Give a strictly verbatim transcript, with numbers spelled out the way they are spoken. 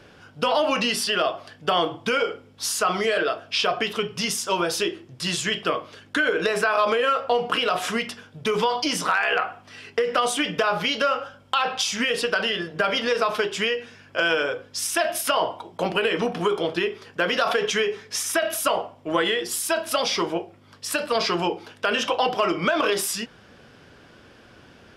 Donc on vous dit ici là, dans deux Samuel chapitre dix au verset dix-huit, que les Araméens ont pris la fuite devant Israël. Et ensuite David a tué, c'est-à-dire David les a fait tuer euh, sept cents, comprenez, vous pouvez compter, David a fait tuer sept cents, vous voyez, sept cents chevaux, sept cents chevaux, tandis qu'on prend le même récit.